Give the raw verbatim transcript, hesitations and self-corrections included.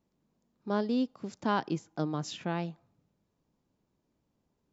Maili Kofta is a must try